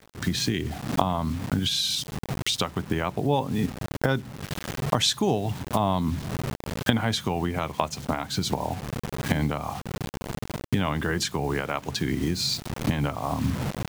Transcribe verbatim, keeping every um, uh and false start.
P C. Um, I just stuck with the Apple. Well, at our school, um, in high school, we had lots of Macs as well. And, uh, you know, in grade school, we had Apple two E's. And um,